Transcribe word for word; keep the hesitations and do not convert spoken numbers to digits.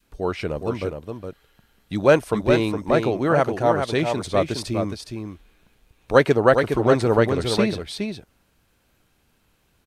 portion of portion them, but, of them, but you went from you being went from Michael. Being, we were Michael, having conversations, we were having conversations about this team, about this team breaking the record breaking for wins in a regular, regular season. season.